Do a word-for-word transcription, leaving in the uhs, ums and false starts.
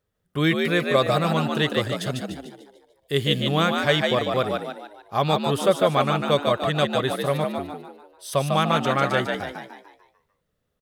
ଟୁଇଟ୍‌ରେ ପ୍ରଧାନମନ୍ତ୍ରୀ କହିଛନ୍ତି, ଏହି ନୂଆଁଖାଇ ପର୍ବରେ ଆମ କୃଷକମାନଙ୍କ କଠିନ ପରିଶ୍ରମକୁ ସମ୍ମାନ ଜଣାଯାଇଥାଏ ।